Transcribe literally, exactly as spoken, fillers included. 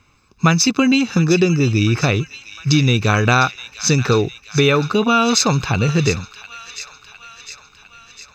मानसिफोरनि होंगो-दोंगो गैयैखाय दिनै गार्डआ जोंखौ बेयाव गोबाव सम थानो होदों।